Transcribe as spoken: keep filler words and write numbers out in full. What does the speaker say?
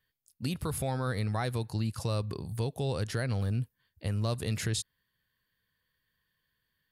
Lead performer in rival glee club Vocal Adrenaline and love interest